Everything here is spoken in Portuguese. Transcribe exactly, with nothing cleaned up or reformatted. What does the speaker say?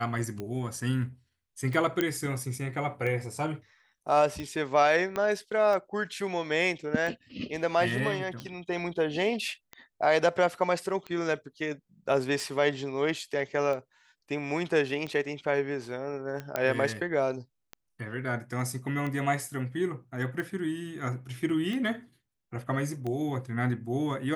tá mais de boa, sem, sem aquela pressão, assim, sem aquela pressa, sabe? Ah, assim, você vai mais pra curtir o momento, né? Ainda mais de É, manhã então. que não tem muita gente, aí dá pra ficar mais tranquilo, né? Porque às vezes se vai de noite, tem aquela. Tem muita gente, aí tem que ficar revezando, né? Aí é mais É, pegado. é verdade. Então, assim, como é um dia mais tranquilo, aí eu prefiro ir, ah, prefiro ir, né? Pra ficar mais de boa, treinar de boa. E eu